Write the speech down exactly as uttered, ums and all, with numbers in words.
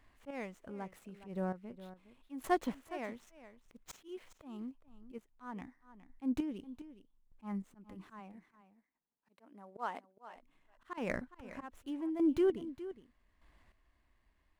Affairs, Alexei Fyodorovich. In such affairs, the chief thing is honor and duty, and something higher. I don't know what. Higher, perhaps even than duty.